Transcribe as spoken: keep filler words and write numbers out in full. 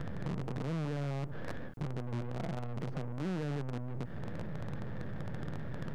Colombia, Colombia, Rosa Bonilla,